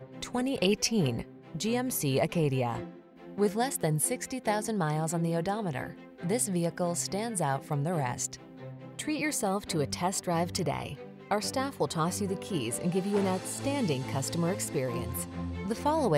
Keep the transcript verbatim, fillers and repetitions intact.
twenty eighteen G M C Acadia. With less than sixty thousand miles on the odometer, this vehicle stands out from the rest. Treat yourself to a test drive today. Our staff will toss you the keys and give you an outstanding customer experience. The following